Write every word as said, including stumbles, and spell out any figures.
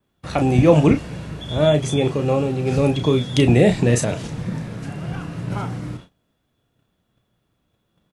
xam ni yombul ah gis ngeen ko noonu ñu ngi noonu di ko génnee ndeysaan